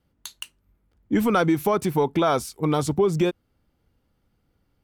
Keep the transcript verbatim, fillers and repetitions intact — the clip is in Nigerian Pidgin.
If una be forty for class, una suppose get